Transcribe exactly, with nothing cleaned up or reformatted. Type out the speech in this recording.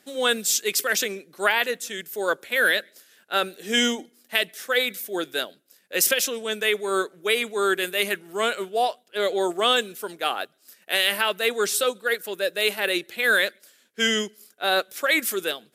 someone expressing gratitude for a parent um, who had prayed for them, especially when they were wayward and they had run, walked or run from God, and how they were so grateful that they had a parent who uh, prayed for them